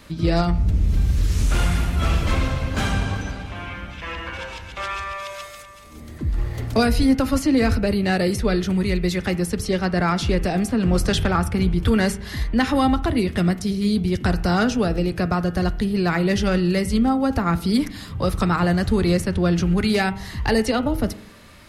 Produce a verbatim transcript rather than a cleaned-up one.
Ja. وفي تفاصيل أخبارنا، رئيس الجمهورية البيجي قايد السبسي غادر عشية أمس المستشفى العسكري بتونس نحو مقر إقامته بقرطاج، وذلك بعد تلقيه العلاج اللازم وتعافيه، وفق ما أعلنته رئاسة الجمهورية التي أضافت